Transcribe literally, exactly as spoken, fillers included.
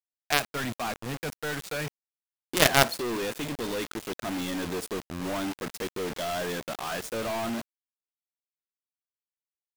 at thirty-five. Do you think that's fair to say? Yeah, absolutely. I think if the Lakers were coming into this with one particular guy they had the eye set on,